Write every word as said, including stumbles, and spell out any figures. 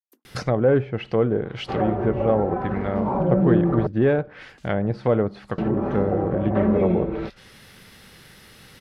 вдохновляюще, что ли, что их держало вот именно в такой узде, не сваливаться в какую-то ленивую работу.